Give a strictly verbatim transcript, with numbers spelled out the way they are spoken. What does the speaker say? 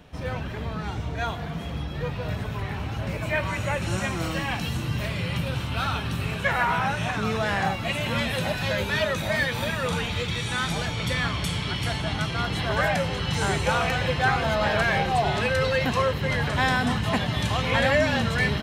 Come around. Now, you are. And it, it, as a matter of fact, literally, it did not let me down. I cut that. I'm not sorry. It got let me down. Literally, we're figured out. Um, I don't mean to.